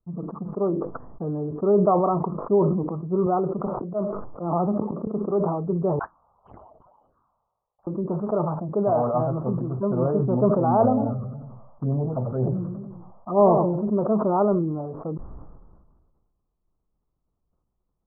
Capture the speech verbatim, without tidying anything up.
الكورتيزول يعني الستيرويد ده عباره عن كورتيزول، والكورتيزول بيعلي سكر في الدم، فعادة كورتيزول الستيرويد هيوديك ده. فهمت انت الفكره؟ فعشان كده مفيش مكان في العالم اه مفيش مكان في العالم